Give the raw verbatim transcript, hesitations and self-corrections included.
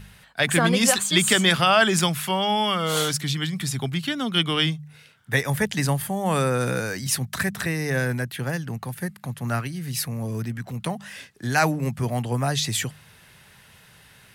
Avec c'est le ministre, exercice. Les caméras, les enfants, euh, parce que j'imagine que c'est compliqué, non, Grégory ? Ben, en fait, les enfants, euh, ils sont très, très euh, naturels. Donc, en fait, quand on arrive, ils sont euh, au début contents. Là où on peut rendre hommage, c'est sur